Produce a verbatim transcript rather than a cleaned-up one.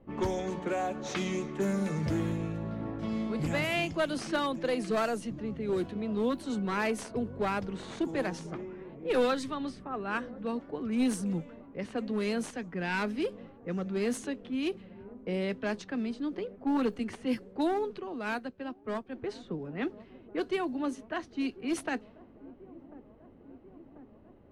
Contra ti também. Muito bem, quando são três horas e trinta e oito minutos, mais um quadro Superação. E hoje vamos falar do alcoolismo. Essa doença grave é uma doença que é, praticamente não tem cura, tem que ser controlada pela própria pessoa, né? Eu tenho algumas estatísticas.